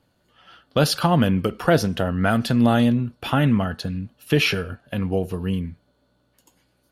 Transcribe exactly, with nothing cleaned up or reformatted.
Less common but present are mountain lion, pine marten, fisher, and wolverine.